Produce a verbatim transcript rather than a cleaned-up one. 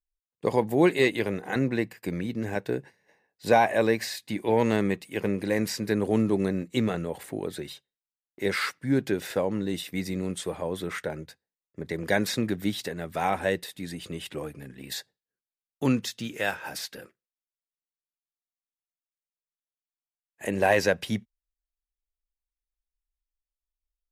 Doch obwohl er ihren Anblick gemieden hatte, sah Alex die Urne mit ihren glänzenden Rundungen immer noch vor sich. Er spürte förmlich, wie sie nun zu Hause stand, mit dem ganzen Gewicht einer Wahrheit, die sich nicht leugnen ließ. Und die er hasste. Ein leiser Piep